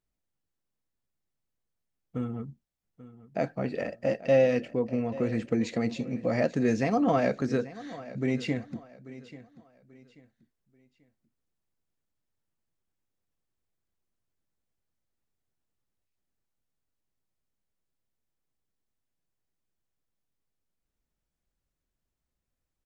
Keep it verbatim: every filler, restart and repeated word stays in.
Uhum. É, pode, é, é, é, tipo alguma coisa de politicamente incorreta o desenho ou não? É coisa bonitinha?